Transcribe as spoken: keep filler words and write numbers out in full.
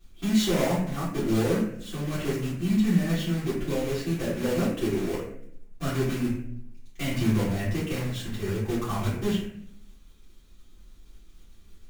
He saw not the war so much as the international diplomacy that led up to the war, under the anti-romantic and satirical comic vision.